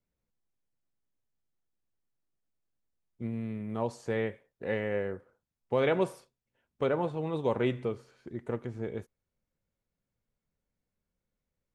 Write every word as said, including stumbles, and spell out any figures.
Mm, no sé. Eh, podríamos, podríamos unos gorritos. Y creo que se-